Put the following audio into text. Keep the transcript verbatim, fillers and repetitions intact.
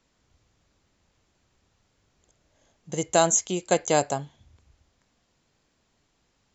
британские котята